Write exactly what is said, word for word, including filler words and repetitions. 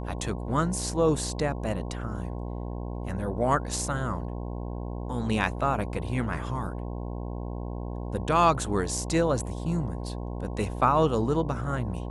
I took one slow step at a time, and there warn't a sound, only I thought I could hear my heart. The dogs were as still as the humans, but they followed a little behind me.